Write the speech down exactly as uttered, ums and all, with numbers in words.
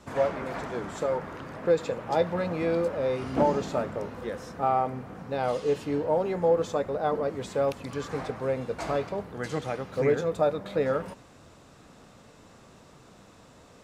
What you need to do. So, Christian, I bring you a motorcycle. Yes. Um, now, if you own your motorcycle outright yourself, you just need to bring the title. Original title clear. Original title clear.